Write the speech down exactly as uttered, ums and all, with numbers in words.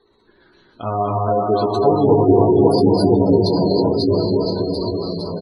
Uh, there's a total of